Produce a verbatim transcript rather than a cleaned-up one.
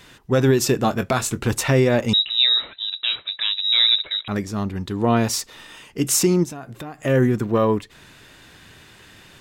whether it's at like the Basta Platea in Alexander and Darius, it seems that that area of the world